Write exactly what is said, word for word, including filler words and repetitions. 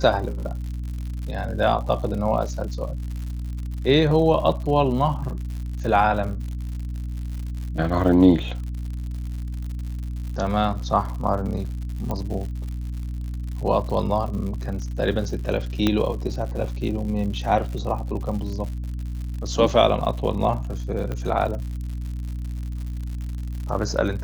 سهل بقى، يعني ده أعتقد إن هو أسهل سؤال. إيه هو أطول نهر في العالم؟ يعني نهر النيل. تمام صح، نهر النيل مظبوط، هو أطول نهر، كان تقريبا ستة آلاف كيلو أو تسعة آلاف كيلو، مش عارف بصراحة طوله كام بالظبط، بس هو فعلا أطول نهر في في العالم. طب اسأل أنت.